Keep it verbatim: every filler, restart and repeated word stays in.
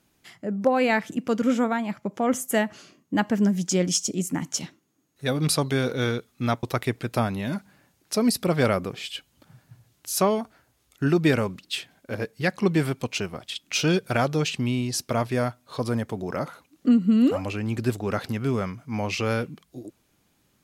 bojach i podróżowaniach po Polsce na pewno widzieliście i znacie. Ja bym sobie na takie pytanie, co mi sprawia radość? Co lubię robić? Jak lubię wypoczywać? Czy radość mi sprawia chodzenie po górach? Mm-hmm. A może nigdy w górach nie byłem? Może